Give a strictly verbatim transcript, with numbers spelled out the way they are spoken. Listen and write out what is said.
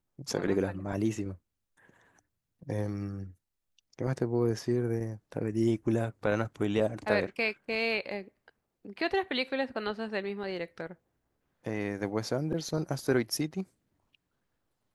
Esa Buena película es serie. malísima. Em, ¿Qué más te puedo decir de esta película? Para no A spoilearte, a ver, ver. ¿qué, qué, eh, ¿qué otras películas conoces del mismo director? Eh, de Wes Anderson, Asteroid City.